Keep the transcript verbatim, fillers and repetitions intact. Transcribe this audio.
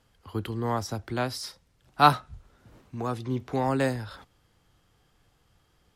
Retournant à sa place. Ah ! Moi, demi-point en l'air.